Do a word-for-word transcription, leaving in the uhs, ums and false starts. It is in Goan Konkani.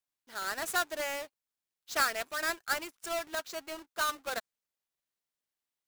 ल्हान आसात रे, शाणेपणान आनी चड लक्ष दिवन काम करात.